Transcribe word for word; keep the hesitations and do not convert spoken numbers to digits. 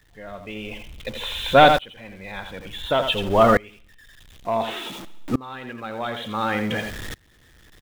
It'll be, it's such a pain in the ass. It'll be such a worry off mine and my wife's mind.